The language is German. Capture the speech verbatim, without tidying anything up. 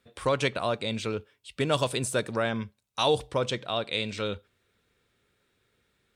Project Archangel. Ich bin auch auf Instagram, auch Project Archangel.